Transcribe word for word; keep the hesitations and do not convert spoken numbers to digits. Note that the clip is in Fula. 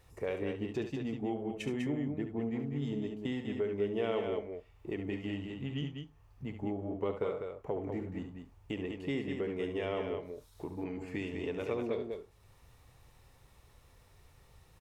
kareji tati ɗi goobu coyum deggodirɗi ina keeɗi bange ñaamo e mbegeji ɗiɗi ɗi goobu baka pawdirɗi ina keeɗi bange ñaamo ko ɗum feewi e latal ngal